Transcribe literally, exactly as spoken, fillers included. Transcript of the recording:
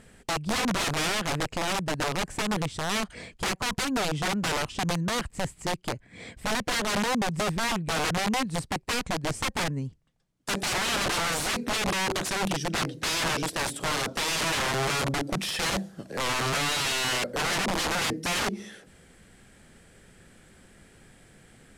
de Guillaume Boisvert avec l'aide de Roxane Richard qui accompagne les jeunes dans leur cheminement artistique. Philippe Arnaud nous divulgue le menu du spectacle de cette année. Cette année, on a organisé plein de personnes qui jouent de la guitare, juste instrumentale, on a beaucoup de chants, on a un variété.